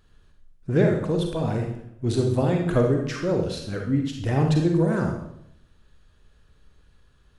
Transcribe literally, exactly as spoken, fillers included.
There, close by, was a vine-covered trellis that reached down to the ground.